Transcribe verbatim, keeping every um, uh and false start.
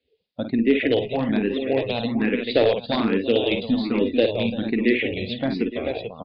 A conditional format is formatting that if so applies only to cells that meet the condition you specify.